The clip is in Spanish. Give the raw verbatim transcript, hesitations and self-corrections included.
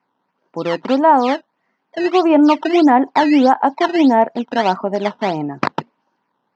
Por otro lado, el gobierno comunal ayuda a coordinar el trabajo de la faena.